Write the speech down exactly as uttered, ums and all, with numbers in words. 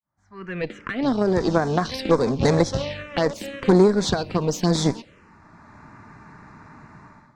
Es wurde mit einer Rolle über Nacht berühmt, nämlich als cholerischer Kommissar Jus.